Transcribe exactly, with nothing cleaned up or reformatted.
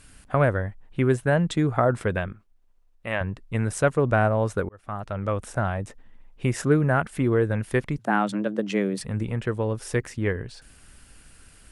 However, he was then too hard for them, and, in the several battles that were fought on both sides, he slew not fewer than fifty thousand of the Jews in the interval of six years.